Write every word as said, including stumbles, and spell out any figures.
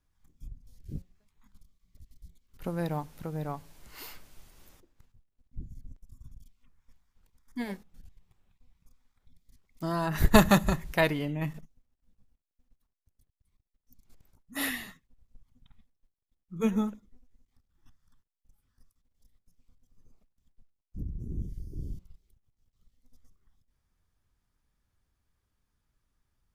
Proverò, proverò. Mm. Ah, carine.